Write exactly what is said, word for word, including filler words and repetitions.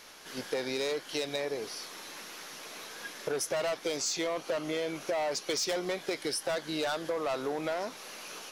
y te diré quién eres. Prestar atención también, especialmente que está guiando la luna,